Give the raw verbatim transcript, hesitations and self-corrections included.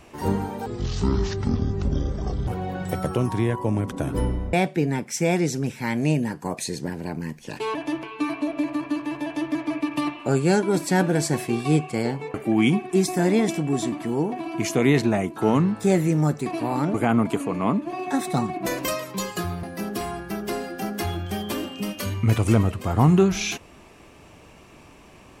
εκατόν τρία κόμμα επτά. Πρέπει να ξέρεις μηχανή να κόψεις μαύρα μάτια. Ο Γιώργος Τσάμπρας αφηγείται. Ακούει ιστορίες του μπουζουκιού, ιστορίες λαϊκών και δημοτικών οργάνων και φωνών. Αυτό. Με το βλέμμα του παρόντος.